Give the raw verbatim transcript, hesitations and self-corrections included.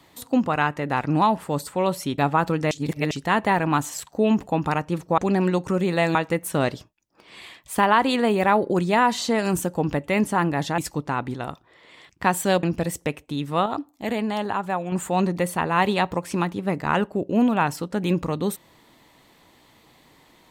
cumpărate, dar nu au fost folosite. Gavatul de electricitate a rămas scump comparativ cu a punem lucrurile în alte țări. Salariile erau uriașe, însă competența angajaților discutabilă. Ca să în perspectivă, Renel avea un fond de salarii aproximativ egal cu unu la sută din produs